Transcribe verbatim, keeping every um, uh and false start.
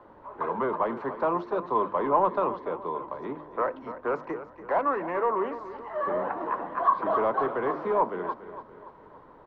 Pero, hombre, va a infectar usted a todo el país, va a matar a usted a todo el país. Pero, y, pero es que gano dinero, Luis. Sí, sí, pero ¿a qué precio? Pero...